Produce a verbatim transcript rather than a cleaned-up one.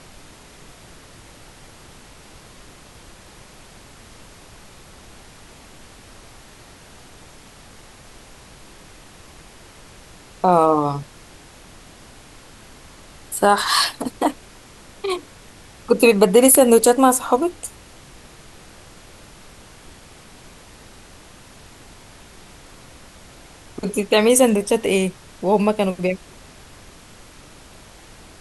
اه، صح. كنت بتبدلي سندوتشات مع صحابك؟ كنت بتعملي سندوتشات ايه وهما كانوا بيعملوا؟